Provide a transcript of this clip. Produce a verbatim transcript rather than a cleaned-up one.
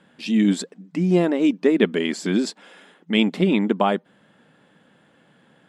use D N A databases maintained by